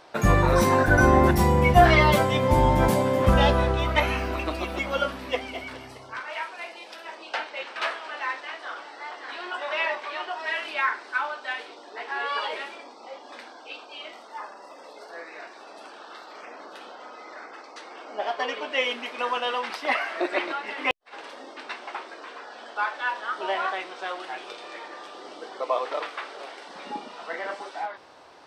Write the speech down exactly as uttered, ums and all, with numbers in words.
Kaya hindi mo nakikita. Hindi mo alam siya. Kaya pala hindi mo nakikita. Ito yung wala na, no? You look very, you look very young. How old are you? Like eight years? Nakatalikod eh. Hindi ko naman alam siya. Bata, no? Wala na tayong masawa ni... Trabaho daw.